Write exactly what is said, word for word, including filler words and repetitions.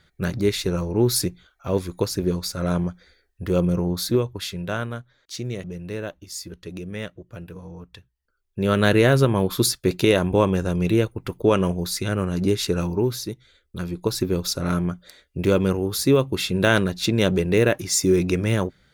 na jeshi la Urusi au vikosi vya usalama ndio wameruhusiwa kushindana chini ya bendera isiyotegemea upande wowote. Ni wanariadha mahususi pekee ambao wamedhamiria kutokuwa na uhusiano na jeshi la Urusi na vikosi vya usalama ndio wameruhusiwa kushindana chini ya bendera isiyoegemea.